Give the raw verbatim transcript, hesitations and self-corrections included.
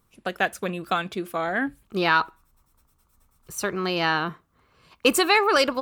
Like, that's when you've gone too far. Yeah. Certainly, uh, it's a very relatable